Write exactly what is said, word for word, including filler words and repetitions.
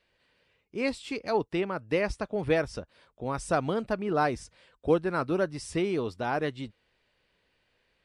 Este é o tema desta conversa com a Samantha Milais, coordenadora de Sales da área de